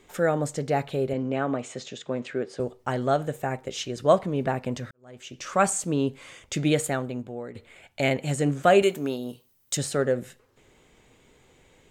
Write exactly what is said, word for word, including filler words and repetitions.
for almost a decade, and now my sister's going through it. So I love the fact that she has welcomed me back into her life. She trusts me to be a sounding board and has invited me to sort of